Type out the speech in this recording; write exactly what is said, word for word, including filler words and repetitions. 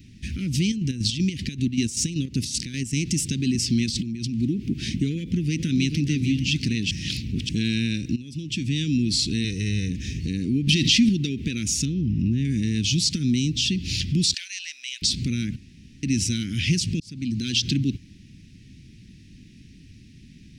A vendas de mercadorias sem notas fiscais entre estabelecimentos do mesmo grupo e o aproveitamento indevido de crédito. É, nós não tivemos... É, é, é, o objetivo da operação, né, é justamente buscar elementos para caracterizar a responsabilidade tributária